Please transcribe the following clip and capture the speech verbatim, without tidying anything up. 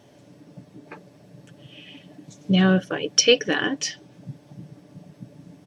Now if I take that